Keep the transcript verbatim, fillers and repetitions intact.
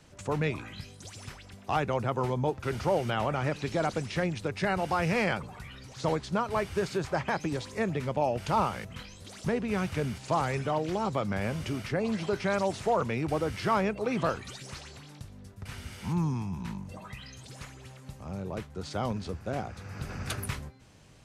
For me. I don't have a remote control now, and I have to get up and change the channel by hand. So it's not like this is the happiest ending of all time. Maybe I can find a lava man to change the channels for me with a giant lever. Hmm. I like the sounds of that.